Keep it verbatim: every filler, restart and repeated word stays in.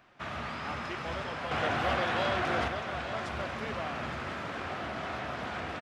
Aquí podemos contemplar el gol desde otra perspectiva.